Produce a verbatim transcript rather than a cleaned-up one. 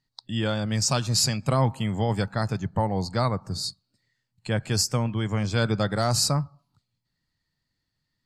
e a mensagem central que envolve a carta de Paulo aos Gálatas, que é a questão do Evangelho da Graça